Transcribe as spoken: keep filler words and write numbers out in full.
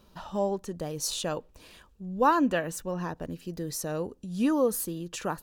whole today's show. Wonders will happen if you do so. You will see, trust